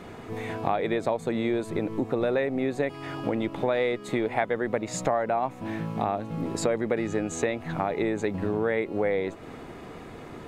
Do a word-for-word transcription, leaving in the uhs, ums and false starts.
Uh, it is also used in ukulele music when you play to have everybody start off uh, so everybody's in sync. Uh, it is a great way.